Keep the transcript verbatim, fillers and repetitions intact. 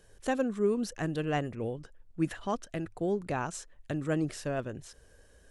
seven rooms and a landlord, with hot and cold gas and running servants.